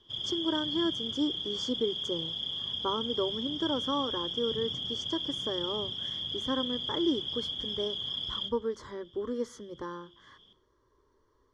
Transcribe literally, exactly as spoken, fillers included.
친구랑 헤어진 지 이십 일째. 마음이 너무 힘들어서 라디오를 듣기 시작했어요. 이 사람을 빨리 잊고 싶은데 방법을 잘 모르겠습니다.